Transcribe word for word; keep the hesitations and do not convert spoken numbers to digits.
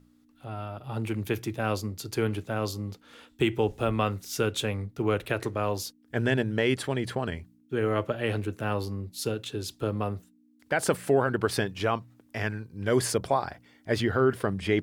uh, one hundred fifty thousand to two hundred thousand people per month searching the word kettlebells. And then in May twenty twenty, we were up at eight hundred thousand searches per month. That's a four hundred percent jump and no supply. As you heard from J